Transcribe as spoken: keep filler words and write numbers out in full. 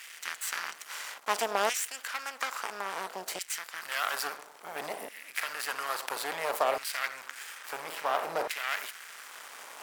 derzeit? Weil die meisten kommen doch immer irgendwie zurück. Ja, also wenn ich, ich kann das ja nur aus persönlicher Erfahrung sagen, für mich war immer klar, ich